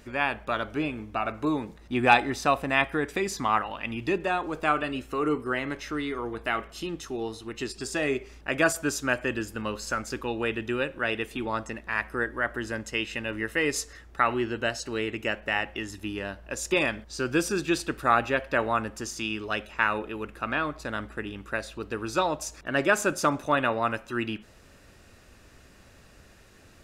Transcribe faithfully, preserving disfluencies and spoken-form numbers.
that, bada bing, bada boom. You got yourself an accurate face model, and you did that without any photogrammetry or without keying tools, which is to say, I guess this method is the most sensical way to do it, right? If you want an accurate representation of your face, probably the best way to get that is via a scan. So this is just a project I wanted to see like how it would come out, and I'm pretty impressed with the results. And I guess at some point I want a three D